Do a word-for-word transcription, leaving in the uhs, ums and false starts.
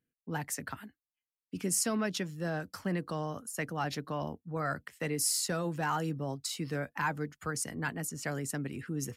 lexicon. Because so much of the clinical psychological work that is so valuable to the average person, not necessarily somebody who is a